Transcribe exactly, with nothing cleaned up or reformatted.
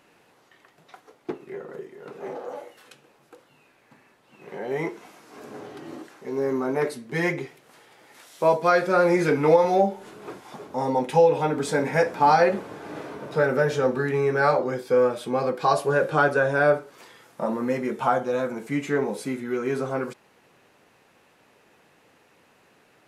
You're right, you're right. Alright. And then my next big ball python, he's a normal. Um, I'm told one hundred percent het pied. I plan eventually on breeding him out with uh, some other possible het pieds I have. Um, or maybe a pied that I have in the future, and we'll see if he really is one hundred percent.